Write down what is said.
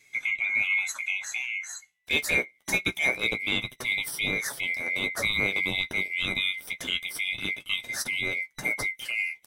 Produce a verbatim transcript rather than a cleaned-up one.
It's a typical animated T V series featuring a creative and really effective industry and content.